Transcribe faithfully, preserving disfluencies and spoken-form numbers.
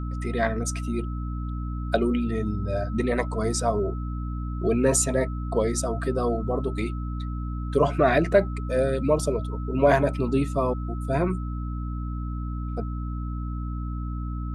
كتير يعني ناس كتير قالوا لي الدنيا هناك كويسة و... والناس هناك كويسة وكده، وبرضك إيه تروح مع عيلتك آه، مرسى مطروح، والمياه هناك نظيفة وفاهم.